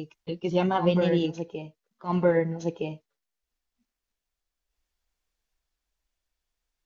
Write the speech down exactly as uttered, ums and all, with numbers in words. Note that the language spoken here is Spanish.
el que se llama Cumber, no Benedict, sé qué, Cumber, no sé qué.